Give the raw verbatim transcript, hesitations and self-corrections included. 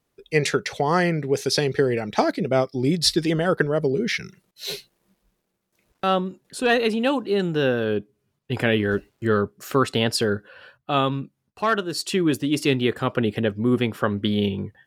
intertwined with the same period I'm talking about, leads to the American Revolution. Um, so as you note in the in kind of your your first answer, um, part of this too is the East India Company kind of moving from being